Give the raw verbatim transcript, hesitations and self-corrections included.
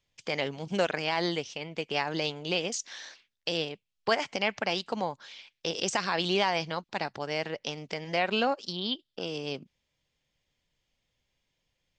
en el mundo real de gente que habla inglés, eh, puedas tener por ahí como eh, esas habilidades, ¿no? Para poder entenderlo y eh,